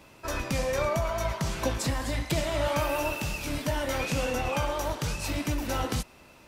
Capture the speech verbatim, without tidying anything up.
꼭 찾을게요. 기다려줘요. 지금 거기